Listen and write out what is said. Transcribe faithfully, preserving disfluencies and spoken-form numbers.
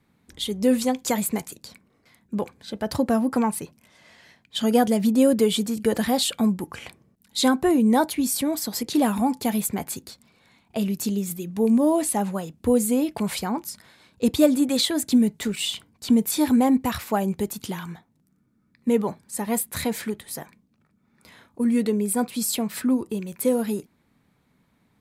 Je deviens charismatique. Bon, je sais pas trop par où commencer. Je regarde la vidéo de Judith Godrèche en boucle. J'ai un peu une intuition sur ce qui la rend charismatique. Elle utilise des beaux mots, sa voix est posée, confiante, et puis elle dit des choses qui me touchent, qui me tirent même parfois une petite larme. Mais bon, ça reste très flou tout ça. Au lieu de mes intuitions floues et mes théories